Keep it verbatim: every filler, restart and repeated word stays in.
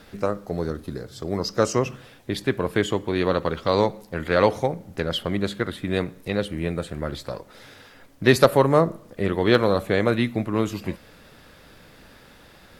como de alquiler. Según los casos, este proceso puede llevar aparejado el realojo de las familias que residen en las viviendas en mal estado. De esta forma, el Gobierno de la Ciudad de Madrid cumple uno de sus